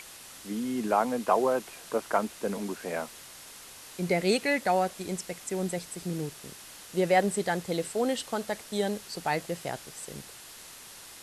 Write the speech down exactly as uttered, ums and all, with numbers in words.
Wie lange dauert das Ganze denn ungefähr? In der Regel dauert die Inspektion sechzig Minuten. Wir werden Sie dann telefonisch kontaktieren, sobald wir fertig sind.